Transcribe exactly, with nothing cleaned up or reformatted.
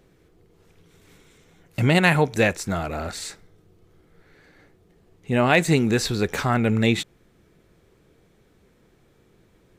And man, I hope that's not us. You know, I think this was a condemnation